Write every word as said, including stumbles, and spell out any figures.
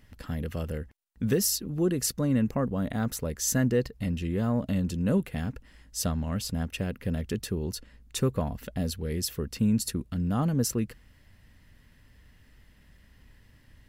kind of other. This would explain in part why apps like Sendit, N G L, and NoCap, some are Snapchat-connected tools, took off as ways for teens to anonymously